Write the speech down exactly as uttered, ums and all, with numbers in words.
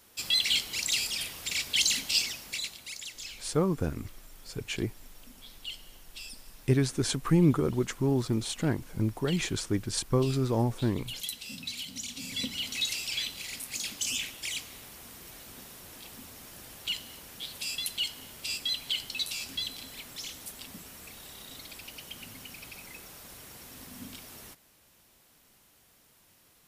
So then, said she, it is the supreme good which rules in strength and graciously disposes all things.